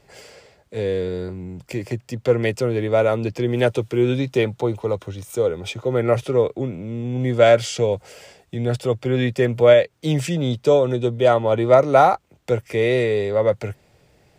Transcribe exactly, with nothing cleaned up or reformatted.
eh, che, che ti permettono di arrivare a un determinato periodo di tempo in quella posizione. Ma siccome il nostro un, universo, il nostro periodo di tempo è infinito, noi dobbiamo arrivare là perché, vabbè, per,